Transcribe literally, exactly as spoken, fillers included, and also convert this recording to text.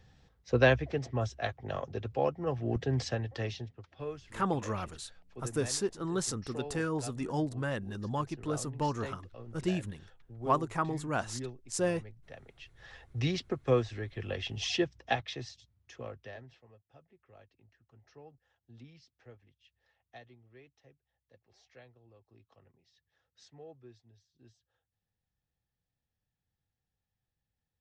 South Africans must act now. The Department of Water and Sanitation's proposed camel drivers, as they sit and listen to the tales of the old men in the marketplace of Bodrahan at evening, while the camels rest, say, these proposed regulations shift access to our dams from a public right into controlled lease privilege, adding red tape that will strangle local economies. Small businesses